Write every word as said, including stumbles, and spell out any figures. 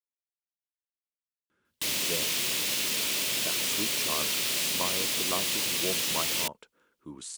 There, that sweet child smiled delighted and warmed my heart, who was